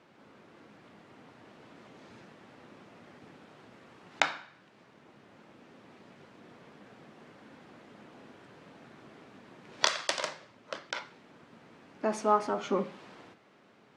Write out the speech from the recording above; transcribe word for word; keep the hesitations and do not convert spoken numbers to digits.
Das war's auch schon.